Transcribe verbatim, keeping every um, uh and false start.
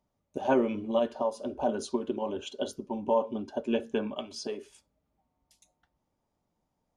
The harem, lighthouse and palace were demolished as the bombardment had left them unsafe.